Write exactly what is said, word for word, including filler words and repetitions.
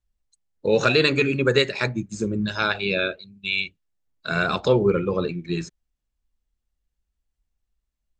وخلينا نقول اني بديت احقق جزء منها، هي اني آه، اطور اللغه الانجليزيه.